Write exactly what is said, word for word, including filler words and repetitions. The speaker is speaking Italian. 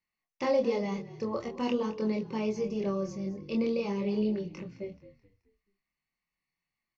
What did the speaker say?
Tale dialetto è parlato nel paese di Rosen e nelle aree limitrofe.